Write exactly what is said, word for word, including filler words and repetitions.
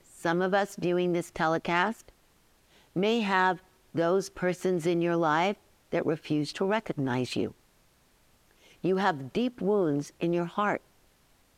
some of us viewing this telecast may have those persons in your life that refuse to recognize you. You have deep wounds in your heart